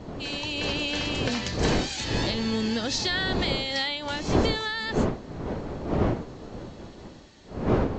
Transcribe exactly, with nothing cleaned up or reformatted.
El mundo ya me da igual si te vas.